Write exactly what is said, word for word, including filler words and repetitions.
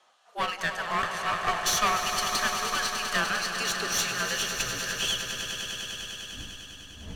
Qualitat amorfa, el so mitjançant dues guitarres distorsionades juntes.